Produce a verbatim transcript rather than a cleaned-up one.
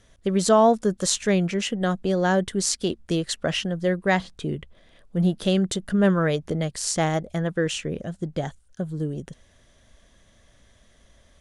They resolved that the stranger should not be allowed to escape the expression of their gratitude when he came to commemorate the next sad anniversary of the death of Louis the